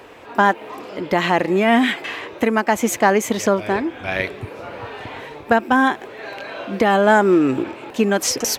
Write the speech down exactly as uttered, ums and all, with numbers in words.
Pak Daharnya. Terima kasih sekali Sri Sultan. Baik, baik. Bapak dalam keynote